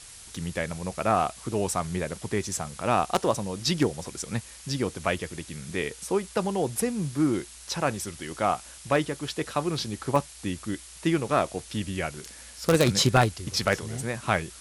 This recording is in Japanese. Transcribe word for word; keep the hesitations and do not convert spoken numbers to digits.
みたいなものから不動産みたいな固定資産から、あとはその事業もそうですよね。事業って売却できるんで、そういったものを全部チャラにするというか、売却して株主に配っていくっていうのがこう ピービーアール、ね、それがいちばいということですね。いちばいってことですね。はい。